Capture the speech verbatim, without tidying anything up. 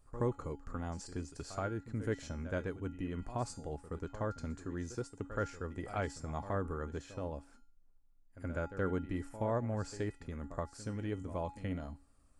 Procope pronounced his decided conviction that it would be impossible for the tartan to resist the pressure of the ice in the harbor of the Shelif, and that there would be far more safety in the proximity of the volcano.